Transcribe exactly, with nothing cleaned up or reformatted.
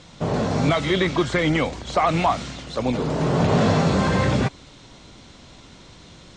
Naglilingkod sa inyo, saan man sa mundo.